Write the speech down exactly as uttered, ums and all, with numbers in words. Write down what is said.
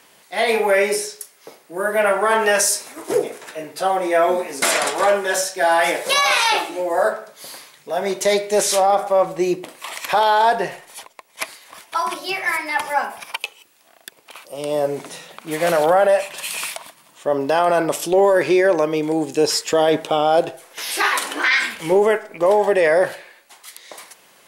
Anyways, we're going to run this. Antonio is going to run this guy across the floor. Let me take this off of the pod. Oh, here on that rug. And you're going to run it from down on the floor here. Let me move this tripod. Tripod. Move it. Go over there.